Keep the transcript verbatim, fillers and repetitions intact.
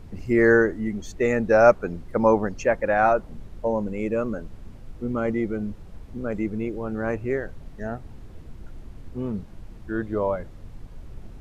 Here you can stand up and come over and check it out, and pull them and eat them, and we might even we might even eat one right here. Yeah. Mm, pure joy.